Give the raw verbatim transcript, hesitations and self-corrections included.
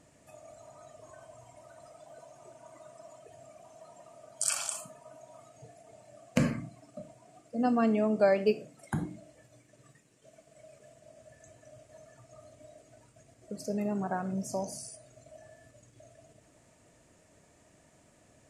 Ito naman yung garlic. Gusto nila maraming sauce.